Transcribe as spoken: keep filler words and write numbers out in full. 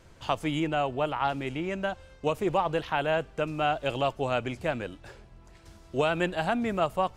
الصحفيين والعاملين، وفي بعض الحالات تم إغلاقها بالكامل. ومن أهم ما فاق